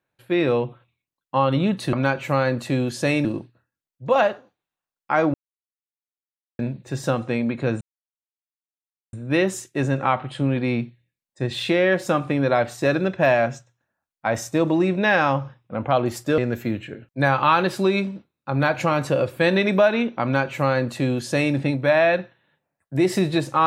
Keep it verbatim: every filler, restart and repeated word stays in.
feel on YouTube. I'm not trying to say new, but I want to something because this is an opportunity to share something that I've said in the past, I still believe now, and I'm probably still in the future. Now, honestly, I'm not trying to offend anybody. I'm not trying to say anything bad. This is just honest.